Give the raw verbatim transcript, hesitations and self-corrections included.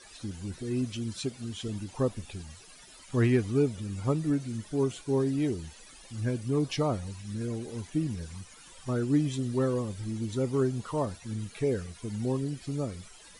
with age and sickness and decrepitude. For he had lived an hundred and fourscore years, and had no child, male or female, by reason whereof he was ever in cart and care from morning to night,